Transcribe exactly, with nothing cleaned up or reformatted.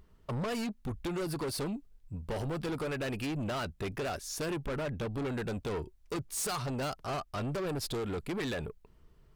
అమ్మాయి పుట్టినరోజు కోసం బహుమతులు కొనడానికి నా దగ్గర సరిపడా డబ్బులుండటంతో ఉత్సాహంగా ఆ అందమైన స్టోర్లోకి వెళ్ళాను.